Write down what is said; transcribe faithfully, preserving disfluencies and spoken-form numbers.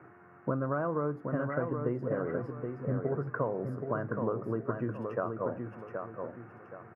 When the railroads when penetrated the railroads these areas, these imported coal supplanted locally produced charcoal.